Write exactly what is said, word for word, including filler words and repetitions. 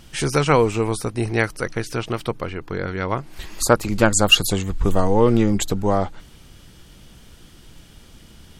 się zdarzało, że w ostatnich dniach jakaś straszna wtopa się pojawiała. W ostatnich dniach zawsze coś wypływało. Nie wiem, czy to była